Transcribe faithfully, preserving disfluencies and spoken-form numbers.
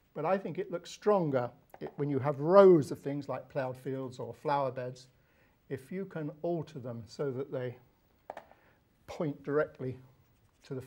But I think it looks stronger it, when you have rows of things like ploughed fields or flower beds, if you can alter them so that they point directly to the